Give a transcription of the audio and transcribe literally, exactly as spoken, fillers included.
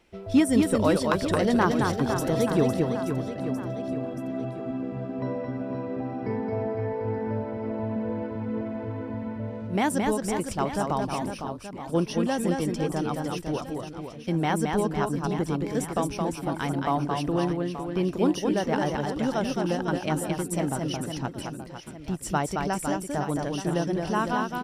Hier sind für euch aktuelle Nachrichten aus der Region. Merseburgs geklauter Baumschmuck. Grundschüler sind den Tätern auf der Spur. In Merseburg haben Diebe den Christbaumschmuck von einem Baum gestohlen, den Grundschüler der Albrecht-Dürer-Schule am ersten Dezember geschmückt hatten. Die zweite Klasse, darunter Schülerin Clara,